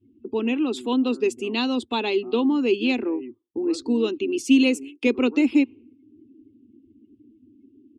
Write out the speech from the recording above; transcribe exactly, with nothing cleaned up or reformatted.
poner los fondos destinados para el Domo de Hierro, un escudo antimisiles que protege